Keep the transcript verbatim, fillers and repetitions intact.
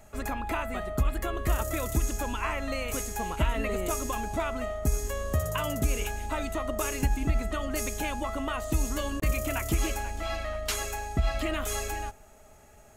Kamikaze, kamikaze, kamikaze. I feel twitching from my eyelids. Twitching from my eyelids. Niggas talk about me probably. I don't get it. How you talk about it if you niggas don't live it? Can't walk in my shoes, little nigga. Can I kick it? Can I?